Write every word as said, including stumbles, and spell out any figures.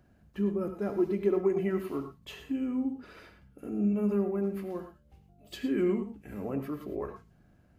do about that. We did get a win here for two, another win for two, and a win for four.